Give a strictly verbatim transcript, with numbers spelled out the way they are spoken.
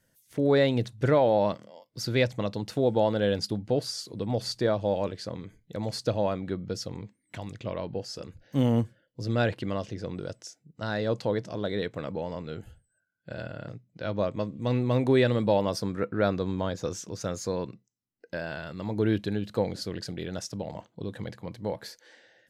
får jag inget bra så vet man att om två banor är det en stor boss och då måste jag ha liksom, jag måste ha en gubbe som kan klara av bossen. Mm. Och så märker man att liksom, du vet, nej, jag har tagit alla grejer på den här banan nu. Uh, det är bara, man, man, man går igenom en bana som randomisas och sen så uh, när man går ut en utgång så liksom blir det nästa bana och då kan man inte komma tillbaks.